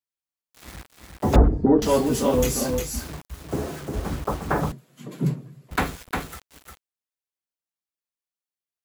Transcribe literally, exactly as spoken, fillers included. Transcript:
Schaut es aus.